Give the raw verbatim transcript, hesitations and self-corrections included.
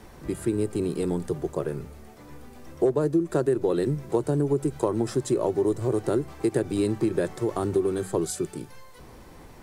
ব্রিফিংয়ে তিনি এ মন্তব্য করেন। ওবায়দুল কাদের বলেন, গতানুগতিক কর্মসূচি অবরোধ হরতাল এটা বিএনপির ব্যর্থ আন্দোলনের ফলশ্রুতি।